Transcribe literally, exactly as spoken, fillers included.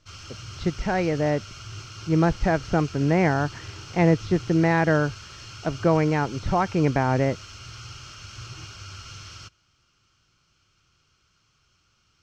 should tell you that you must have something there, and it's just a matter of going out and talking about it.